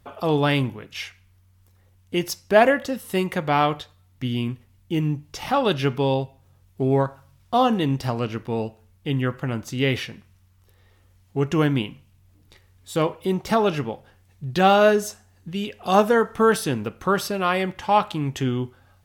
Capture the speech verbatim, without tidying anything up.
a language. It's better to think about being intelligible or unintelligible in your pronunciation. What do I mean? So, intelligible. Does the other person, the person I am talking to,